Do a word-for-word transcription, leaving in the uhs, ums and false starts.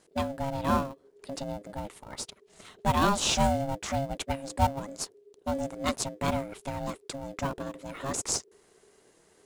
No good at all, continued the Great Forester. But I'll show you a tree which bears good ones. Only the nuts are better if they're left till they drop out of their husks.